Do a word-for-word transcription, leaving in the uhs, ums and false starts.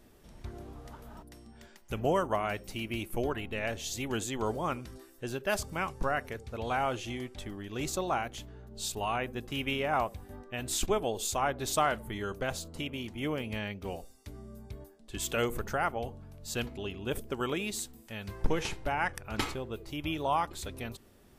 The MORryde T V forty dash zero zero one is a desk mount bracket that allows you to release a latch, slide the T V out, and swivel side to side for your best T V viewing angle. To stow for travel, simply lift the release and push back until the T V locks against